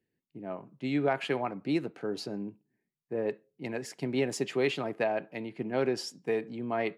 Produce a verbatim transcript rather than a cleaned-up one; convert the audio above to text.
You know, do you actually want to be the person that, you know, can be in a situation like that, and you can notice that you might